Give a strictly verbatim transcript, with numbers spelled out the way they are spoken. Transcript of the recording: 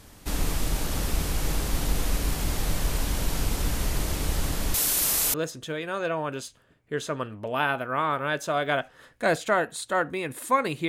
Listen to it, you know, they don't want to just hear someone blather on, right? So I gotta gotta start start being funny here.